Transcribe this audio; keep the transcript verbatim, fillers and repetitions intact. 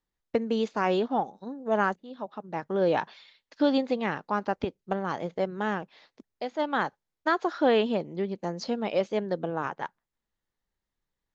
เป็น บี ไซส์ของเวลาที่เขาคัมแบ็กเลยอ่ะคือจริงๆอ่ะกวางจะติดบัลลาด เอส เอ็ม มมาก เอส เอ็ม อ่ะน่าจะเคยเห็นยูนิตนั้นใช่ไหม เอส เอ็ม The Ballad อ่ะ